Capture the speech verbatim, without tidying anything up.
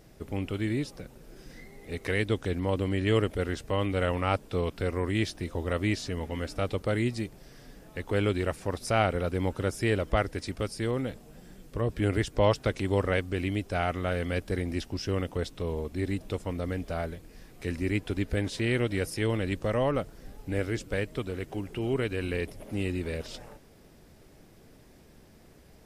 punto di vista, e credo che il modo migliore per rispondere a un atto terroristico gravissimo come è stato a Parigi è quello di rafforzare la democrazia e la partecipazione proprio in risposta a chi vorrebbe limitarla e mettere in discussione questo diritto fondamentale che è il diritto di pensiero, di azione e di parola nel rispetto delle culture e delle etnie diverse.